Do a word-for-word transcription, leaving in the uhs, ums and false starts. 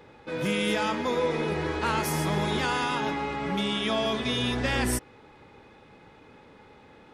E amor a sonhar, minha linda.